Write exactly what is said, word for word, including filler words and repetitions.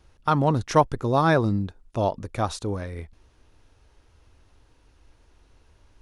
I'm on a tropical island, thought the castaway.